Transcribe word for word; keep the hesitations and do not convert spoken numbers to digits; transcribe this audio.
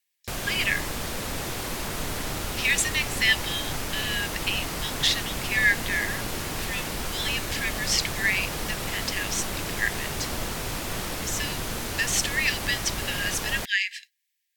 Later. Here's an example of a functional character from William Trevor's story, The Penthouse Apartment. So, this story opens with a husband and wife